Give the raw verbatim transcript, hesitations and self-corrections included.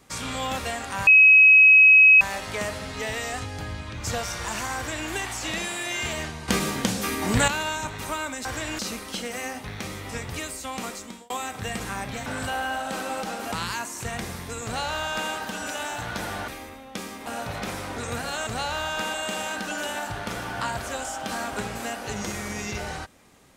It's more than I, I get, yeah. Just I haven't met you yet. Now I promise that you care to give so much more than I get. Love, I said love, love, love, love, love. I just haven't met you yet.